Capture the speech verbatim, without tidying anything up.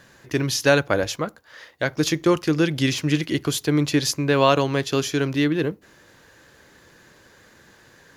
Sizlerle paylaşmak. Yaklaşık dört yıldır girişimcilik ekosistemin içerisinde var olmaya çalışıyorum diyebilirim.